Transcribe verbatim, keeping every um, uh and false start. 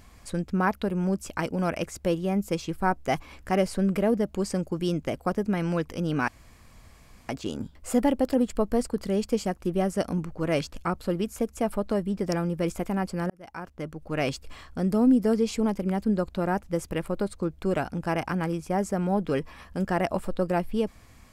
Sunt martori muți ai unor experiențe și fapte care sunt greu de pus în cuvinte, cu atât mai mult în imagini. Sever Petrovici Popescu trăiește și activează în București. A absolvit secția foto-video de la Universitatea Națională de Arte București. În două mii douăzeci și unu a terminat un doctorat despre fotosculptură, în care analizează modul în care o fotografie